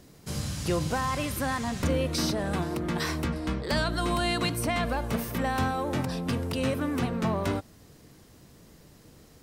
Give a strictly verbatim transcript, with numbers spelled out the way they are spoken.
Your body's an addiction. Love the way we tear up the flow. Keep giving me more.